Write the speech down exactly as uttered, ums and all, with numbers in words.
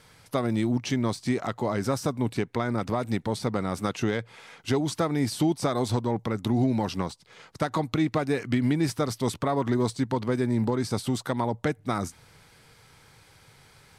stavení účinnosti, ako aj zasadnutie pléna dva dni po sebe naznačuje, že ústavný súd sa rozhodol pre druhú možnosť. V takom prípade by Ministerstvo spravodlivosti pod vedením Borisa Súska malo pätnásť